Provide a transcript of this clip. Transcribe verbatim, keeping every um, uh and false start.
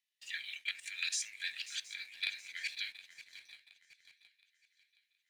die Autobahn verlassen, wenn ich nicht mehr entlang möchte.